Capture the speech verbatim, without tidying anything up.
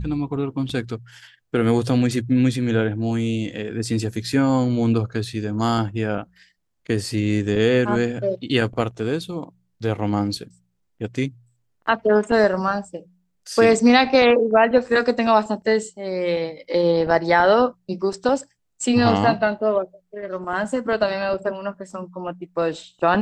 que no me acuerdo el concepto, pero me gustan muy, si- muy similares, muy eh, de ciencia ficción, mundos que sí de magia, que sí de Ah, héroes, ok. y aparte de eso, de romance. ¿Y a ti? Ah, te gusta de romance. Pues Sí. mira que igual yo creo que tengo bastantes eh, eh, variado mis gustos. Sí me Ajá. gustan tanto bastante de romance, pero también me gustan unos que son como tipo shonen.